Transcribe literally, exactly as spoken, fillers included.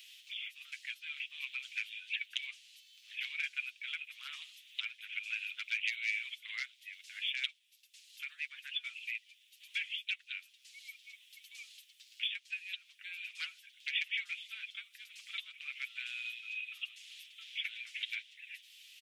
بقول لك كذا وشنو معناتها الحكومه الجولات انا تكلمت معاهم معناتها في قبل يجيو يفطروا عندي ويتعشاو قالوا لي ما احناش خالصين باش نبدا باش نبدا باش نمشيو للستاج قال لك لازم تخلصنا في ال في ال